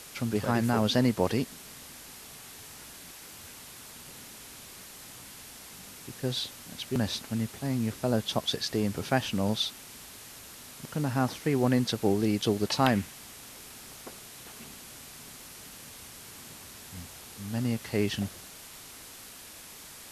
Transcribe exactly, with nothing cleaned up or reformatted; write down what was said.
from behind now as anybody. Because, let's be honest, when you're playing your fellow top sixteen professionals, you're going to have three one interval leads all the time. On many occasions.